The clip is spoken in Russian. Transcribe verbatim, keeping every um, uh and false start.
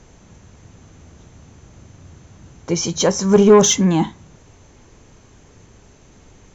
Ты сейчас врешь мне.